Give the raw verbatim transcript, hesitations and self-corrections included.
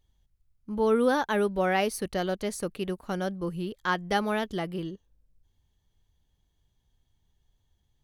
বৰুৱা আৰু বৰাই চোতালতে চকী দুখনত বহি আড্ডা মৰাত লাগিল